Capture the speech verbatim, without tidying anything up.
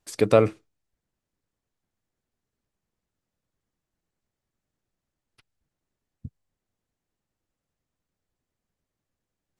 ¿Qué tal?